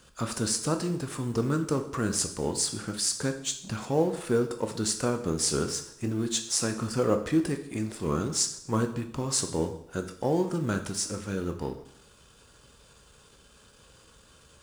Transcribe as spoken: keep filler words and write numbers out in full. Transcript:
After studying the fundamental principles, we have sketched the whole field of disturbances in which psychotherapeutic influence might be possible and all the methods available.